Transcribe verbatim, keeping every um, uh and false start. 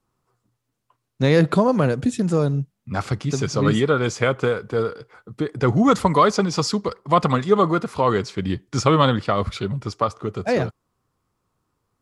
Naja, kommen wir mal ein bisschen so ein... Na, vergiss es, aber jeder, der es hört, der, der, der Hubert von Geusern ist ein super... Warte mal, ich habe eine gute Frage jetzt für dich. Das habe ich mir nämlich auch aufgeschrieben und das passt gut dazu. Ah, ja.